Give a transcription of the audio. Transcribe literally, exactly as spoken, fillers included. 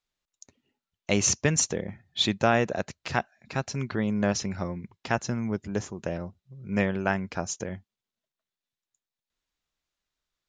A spinster, she died at Catton Green Nursing Home, Catton with Littledale, near Lancaster.